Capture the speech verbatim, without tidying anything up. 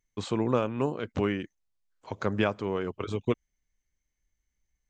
solo un anno e poi ho cambiato e ho preso quello.